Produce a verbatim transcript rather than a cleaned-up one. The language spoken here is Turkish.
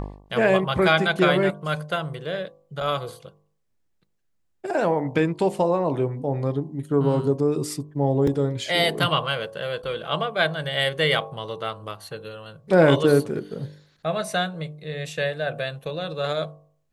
Ya Ya ma- en makarna pratik yemek, kaynatmaktan bile daha hızlı. yani o bento falan alıyorum. Onları Hmm. mikrodalgada ısıtma olayı da aynı şey E, oluyor. tamam, evet evet öyle. Ama ben hani evde yapmalıdan bahsediyorum. Hani Evet, evet, alırsın. evet. Ama sen mi- e, şeyler, bentolar daha